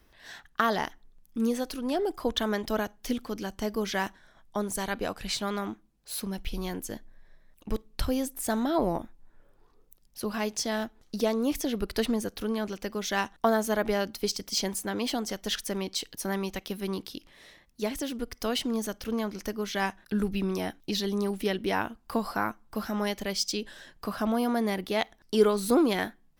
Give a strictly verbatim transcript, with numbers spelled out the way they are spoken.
Ale nie zatrudniamy coacha, mentora tylko dlatego, że on zarabia określoną sumę pieniędzy, bo to jest za mało. Słuchajcie, ja nie chcę, żeby ktoś mnie zatrudniał dlatego, że ona zarabia dwieście tysięcy na miesiąc, ja też chcę mieć co najmniej takie wyniki. Ja chcę, żeby ktoś mnie zatrudniał dlatego, że lubi mnie, jeżeli nie uwielbia, kocha, kocha moje treści, kocha moją energię i rozumie,